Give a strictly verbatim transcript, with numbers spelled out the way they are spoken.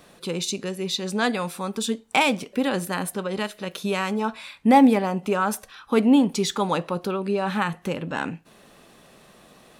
is igaz, és ez nagyon fontos, hogy egy piros zászló vagy red flag hiánya nem jelenti azt, hogy nincs is komoly patológia a háttérben.